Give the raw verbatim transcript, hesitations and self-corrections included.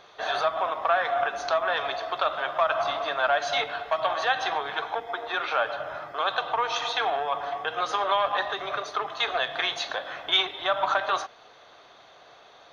Законопроект, представляемый депутатами партии «Единая Россия», потом взять его и легко поддержать. Но это проще всего. Это, но это не конструктивная критика. И я бы хотел сказать...